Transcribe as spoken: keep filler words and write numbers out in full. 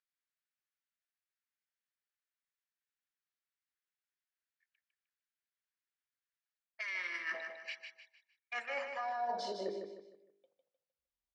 É verdade.